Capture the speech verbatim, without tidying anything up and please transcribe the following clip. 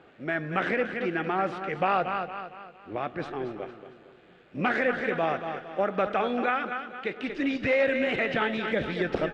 मैं मगरिब की नमाज के बाद वापस आऊंगा, मगरिब के बाद, और बताऊंगा कि कितनी देर में है जानी कैफियत खत्म।